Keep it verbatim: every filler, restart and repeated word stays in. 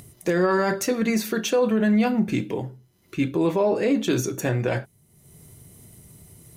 There are activities for children and young people. People of all ages attend activities.